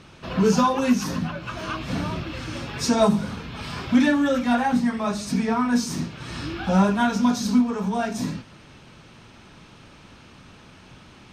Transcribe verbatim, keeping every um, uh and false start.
was always, so we didn't really got out here much, to be honest, uh, not as much as we would have liked.